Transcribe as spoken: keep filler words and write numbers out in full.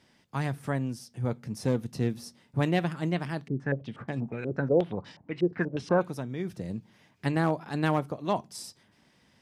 I have friends who are conservatives, who I never, I never had conservative friends. That sounds awful, but just because of the circles I moved in, and now, and now I've got lots.